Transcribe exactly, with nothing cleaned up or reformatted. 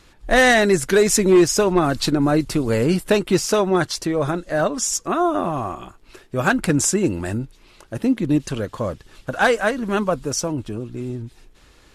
And it's gracing you so much in a mighty way. Thank you so much to Johan Els. Ah, Johan can sing, man. I think you need to record. But I, I remembered the song, Jolene.